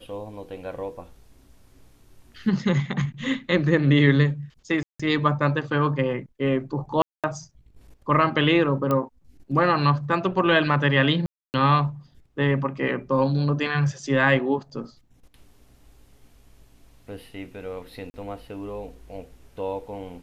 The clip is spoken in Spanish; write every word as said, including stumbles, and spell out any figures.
ojos no tenga ropa. Entendible. Sí, sí, es bastante feo que, que tus cosas corran peligro, pero bueno, no es tanto por lo del materialismo, no, de, porque todo el mundo tiene necesidad y gustos. Pues sí, pero siento más seguro con todo con